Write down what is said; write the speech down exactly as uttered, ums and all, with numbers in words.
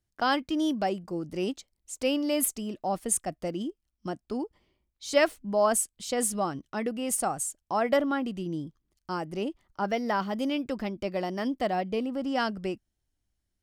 Cartini by Godrej stainless steel office ಕತ್ತರಿ ಮತ್ತು Chefboss Schezwan ಅಡುಗೆ ಸಾಸ್ ಆರ್ಡರ್ ಮಾಡಿದೀನಿ, ಆದ್ರೆ ಅವೆಲ್ಲಾ ಹದಿನೆಂಟು ಘಂಟೆಗಳ ನಂತರ ಡೆಲಿವರಿ ಆಗ್ಬೇಕ್.